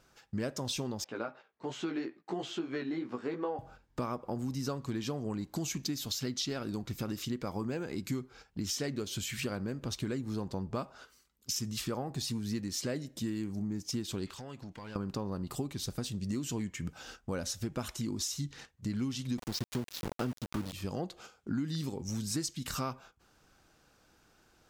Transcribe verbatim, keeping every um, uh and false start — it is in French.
Mais attention, dans ce cas-là, concevez-les, concevez-les vraiment par, en vous disant que les gens vont les consulter sur SlideShare et donc les faire défiler par eux-mêmes et que les slides doivent se suffire elles-mêmes parce que là, ils vous entendent pas. C'est différent que si vous faisiez des slides qui vous mettiez sur l'écran et que vous parliez en même temps dans un micro, que ça fasse une vidéo sur YouTube. Voilà, ça fait partie aussi des logiques de conception qui sont un petit peu différentes. Le livre vous expliquera